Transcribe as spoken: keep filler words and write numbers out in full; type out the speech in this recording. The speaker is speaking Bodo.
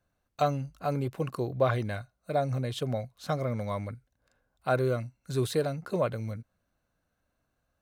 आं आंनि फ'नखौ बाहायना रां होनाय समाव सांग्रां नङामोन आरो आं जौसे रां खोमादोंमोन।